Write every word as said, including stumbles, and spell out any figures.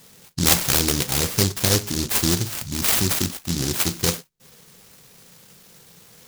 Nach einem Aufenthalt in Fürth widmen sich die Musiker